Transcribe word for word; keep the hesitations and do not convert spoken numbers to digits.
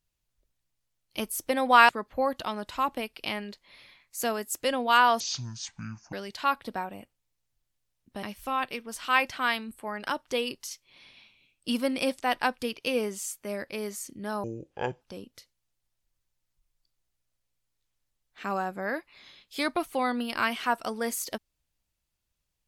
It's been a while to report on the topic, and so it's been a while since we've really talked about it. But I thought it was high time for an update, even if that update is, there is no update. However, here before me I have a list of